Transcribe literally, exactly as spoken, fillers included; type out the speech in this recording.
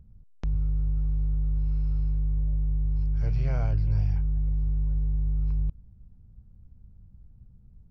реальная